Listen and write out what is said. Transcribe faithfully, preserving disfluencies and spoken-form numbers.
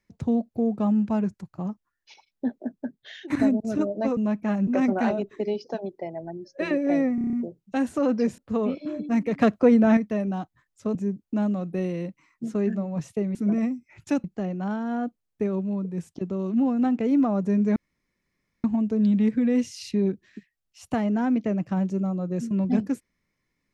投稿頑張るとかなるほど。ちょっとなんか、なんかなんその上か、げてる人みたいな真似してみたいなうんうん。あ、そうですと、えなんかかっこいいなみたいな、そうじなので、ー、そういうのもしてみますね。ちょっと痛いなって思うんですけど、もうなんか今は全然本当にリフレッシュしたいなみたいな感じなので、そのはい。学